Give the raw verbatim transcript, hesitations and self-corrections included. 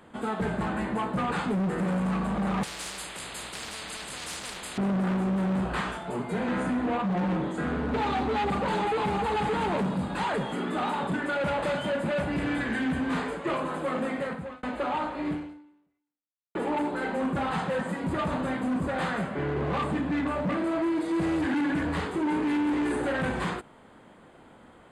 La primera vez que te vi, yo recuerdo que fue aquí. Tú me gustaste, si yo me gusté, así te iba a vivir. Tú dices